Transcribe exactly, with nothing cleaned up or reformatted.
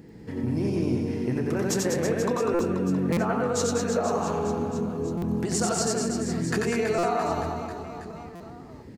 நீ இந்த பிரச்சனை மேற்கொள் என்று ஆண்டவர் சொல்லுகிறார். பிசாசின் கிரியைகளா